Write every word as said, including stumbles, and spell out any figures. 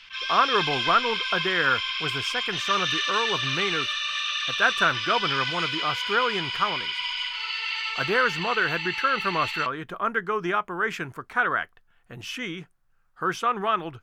Honorable Ronald Adair was the second son of the Earl of Maynooth, at that time governor of one of the Australian colonies. Adair's mother had returned from Australia to undergo the operation for cataract, and she, her son Ronald,